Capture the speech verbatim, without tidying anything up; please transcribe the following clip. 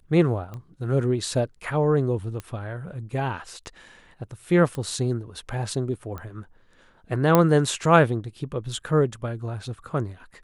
Meanwhile, the notary sat cowering over the fire, aghast at the fearful scene that was passing before him, and now and then striving to keep up his courage by a glass of cognac.